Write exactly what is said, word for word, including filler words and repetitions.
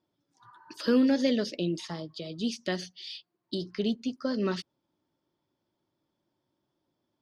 Fue uno de los ensayistas y críticos más famosos de la Edad Media.